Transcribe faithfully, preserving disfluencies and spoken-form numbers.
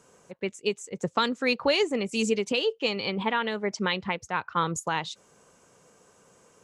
If it's it's it's a fun free quiz and it's easy to take, and, and head on over to mindtypes dot com slash